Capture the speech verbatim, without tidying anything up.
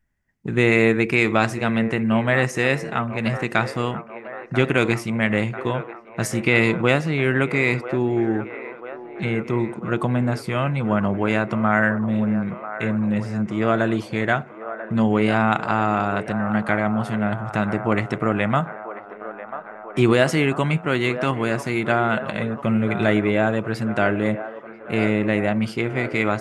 de, de que básicamente no mereces, aunque en este caso yo creo que sí merezco. Así que voy a seguir lo que es tu, eh, tu recomendación y bueno, voy a tomarme en, en ese sentido a la ligera. No voy a, a tener una carga emocional justamente por este problema. Y voy a seguir con mis proyectos, voy a seguir a- eh, con lo- la idea de presentarle eh, la idea a mi jefe, que va